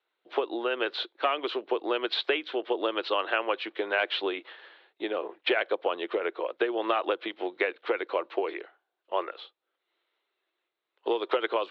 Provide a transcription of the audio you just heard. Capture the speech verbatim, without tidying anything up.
put limits, Congress will put limits, states will put limits on how much you can actually, you know, jack up on your credit card. They will not let people get credit card poor here on this. Although the credit cards